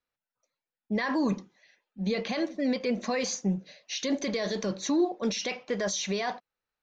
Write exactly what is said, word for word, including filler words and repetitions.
Na gut, wir kämpfen mit den Fäusten, stimmte der Ritter zu und steckte das Schwert